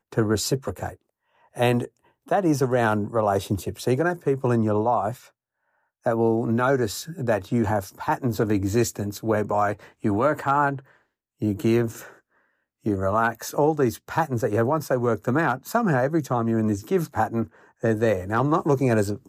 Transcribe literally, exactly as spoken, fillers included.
to reciprocate. And that is around relationships. So you're going to have people in your life that will notice that you have patterns of existence whereby you work hard, you give, you relax, all these patterns that you have. Once they work them out, somehow every time you're in this give pattern, they're there. Now, I'm not looking at it as a